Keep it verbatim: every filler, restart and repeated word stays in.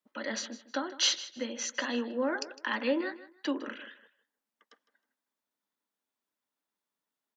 para su touch de Skyward Arena Tour.